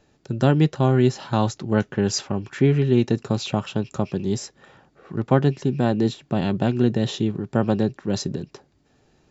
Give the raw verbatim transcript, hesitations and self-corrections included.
The dormitories housed workers from three related construction companies, reportedly managed by a Bangladeshi permanent resident.